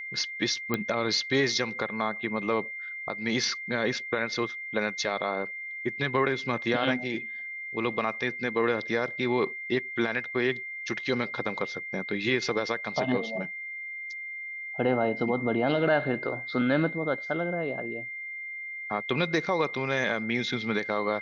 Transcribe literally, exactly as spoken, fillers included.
इस और space jump करना कि मतलब आदमी इस इस प्लेनेट से उस प्लेनेट जा रहा है। इतने बड़े उसमें हथियार हैं कि हम्म। वो लोग बनाते हैं इतने बड़े हथियार कि वो एक प्लेनेट को एक चुटकियों में खत्म कर सकते हैं। तो ये सब ऐसा कंसेप्ट अरे है उसमें। वाह। अरे भाई, तो बहुत बढ़िया लग रहा है फिर तो, सुनने में तो बहुत अच्छा लग रहा है यार ये। हाँ तुमने देखा होगा, तुमने मीम्स में देखा होगा